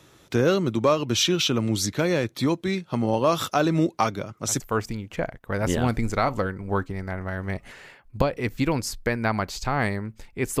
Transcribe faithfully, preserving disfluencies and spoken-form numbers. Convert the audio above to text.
תאר, מדובר בשיר של המוזיקאי האתיופי המוערך אלמו אגה. That's the first thing you check, right? That's yeah. one of the things that I've learned working in that environment. But if you don't spend that much time, it's